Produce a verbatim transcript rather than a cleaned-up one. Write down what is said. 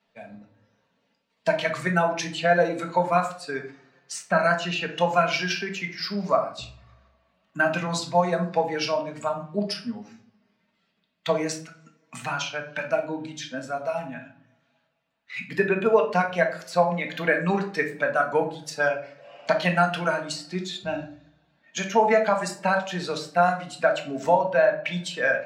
Tak jak wy, nauczyciele i wychowawcy, staracie się towarzyszyć i czuwać nad rozwojem powierzonych wam uczniów. To jest wasze pedagogiczne zadanie. Gdyby było tak, jak chcą niektóre nurty w pedagogice, takie naturalistyczne, że człowieka wystarczy zostawić, dać mu wodę, picie,